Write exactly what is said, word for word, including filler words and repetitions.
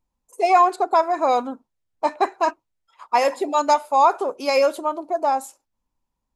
Sei aonde que eu tava errando. Aí eu te mando a foto e aí eu te mando um pedaço.